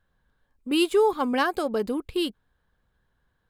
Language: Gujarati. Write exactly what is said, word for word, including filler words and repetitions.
બીજું હમણાં તો બધું ઠીક.